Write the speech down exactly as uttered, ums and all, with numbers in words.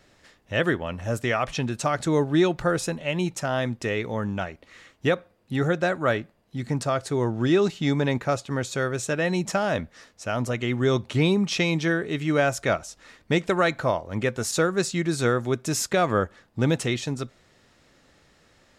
Everyone has the option to talk to a real person anytime, day or night. Yep, you heard that right. You can talk to a real human in customer service at any time. Sounds like a real game changer if you ask us. Make the right call and get the service you deserve with Discover. Limitations apply.